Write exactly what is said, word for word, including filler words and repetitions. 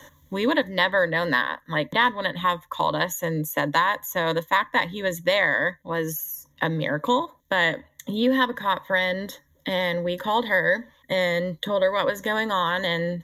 we would have never known that. Like, Dad wouldn't have called us and said that. So the fact that he was there was a miracle. But you have a cop friend, and we called her and told her what was going on. And